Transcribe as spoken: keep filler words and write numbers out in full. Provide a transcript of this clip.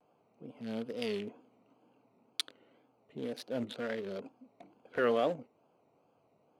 we have a P S, I'm sorry, a parallel